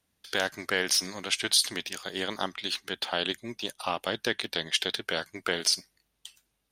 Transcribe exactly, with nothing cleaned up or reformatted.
Bergen-Belsen unterstützt mit ihrer ehrenamtlichen Beteiligung die Arbeit der Gedenkstätte Bergen-Belsen.